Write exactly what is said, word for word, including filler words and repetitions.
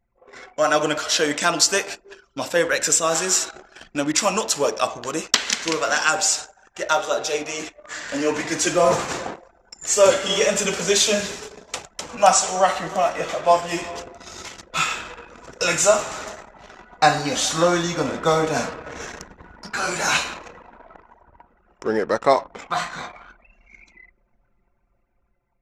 Right now, I'm going to show you candlestick, my favourite exercises. You know, we try not to work the upper body. It's all about the abs. Get abs like J D, and you'll be good to go. So you get into the position, nice little rack in front above you, legs up, and you're slowly going to go down. Go down. Bring it back up. Back up.